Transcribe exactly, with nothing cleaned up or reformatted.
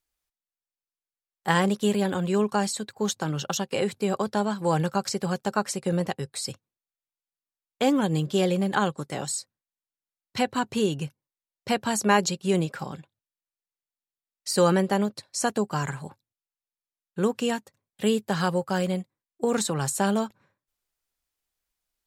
Äänikirjan on julkaissut kustannusosakeyhtiö Otava vuonna kaksituhattakaksikymmentäyksi. Englanninkielinen alkuteos. Peppa Pig, Peppa's Magic Unicorn. Suomentanut Satu Karhu. Lukijat Riitta Havukainen, Ursula Salo